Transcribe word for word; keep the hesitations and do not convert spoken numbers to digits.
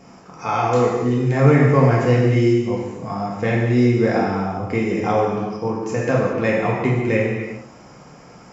I would never inform my family of uh, family where uh, okay I would, I would set up a plan outing plan